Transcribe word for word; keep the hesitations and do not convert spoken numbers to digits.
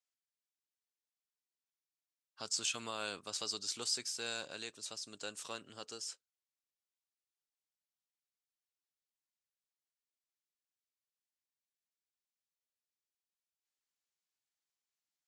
Hattest du schon mal, was war so das lustigste Erlebnis, was du mit deinen Freunden hattest?